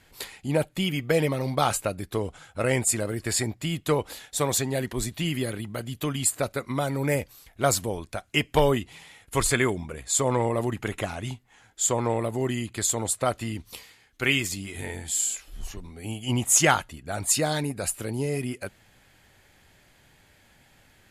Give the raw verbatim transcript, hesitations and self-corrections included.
Inattivi bene ma non basta, ha detto Renzi, l'avrete sentito, sono segnali positivi, ha ribadito l'Istat, ma non è la svolta. E poi forse le ombre, sono lavori precari, sono lavori che sono stati presi, eh, iniziati da anziani, da stranieri.